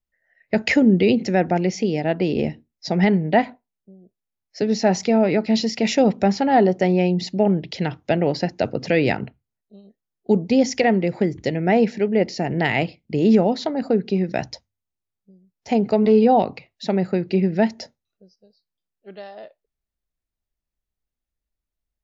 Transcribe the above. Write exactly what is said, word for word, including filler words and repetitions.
Jag kunde ju inte verbalisera det som hände. Så du sa, ska jag, jag kanske ska köpa en sån här liten James Bond-knappen då och sätta på tröjan. Mm. Och det skrämde skiten ur mig, för då blev det så här, nej, det är jag som är sjuk i huvudet. Mm. Tänk om det är jag som är sjuk i huvudet. Precis. Och det,